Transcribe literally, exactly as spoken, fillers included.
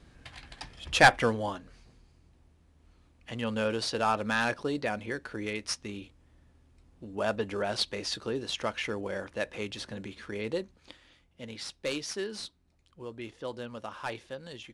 Chapter one. And you'll notice it automatically down here creates the web address, basically the structure where that page is going to be created. Any spaces will be filled in with a hyphen, as you